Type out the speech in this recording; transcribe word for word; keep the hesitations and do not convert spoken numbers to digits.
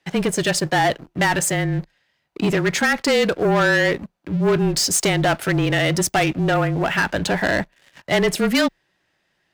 I think it suggested that Madison either retracted or wouldn't stand up for Nina despite knowing what happened to her. And it's revealed